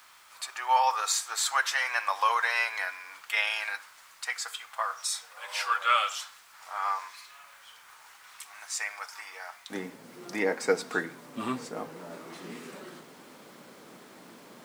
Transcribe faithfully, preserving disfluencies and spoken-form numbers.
to do all this, the switching and the loading and gain, it takes a few parts. It sure does. Um, and the same with the uh, the the X S Pre. Mm-hmm. So.